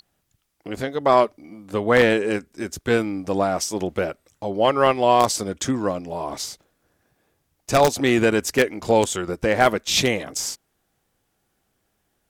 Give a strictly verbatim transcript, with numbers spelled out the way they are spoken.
we think about the way it, it's been the last little bit, a one-run loss and a two-run loss tells me that it's getting closer, that they have a chance.